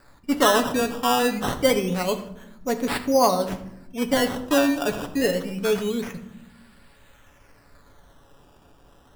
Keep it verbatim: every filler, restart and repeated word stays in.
develop your hard, steady house like a squad with as firm a spirit and resolution.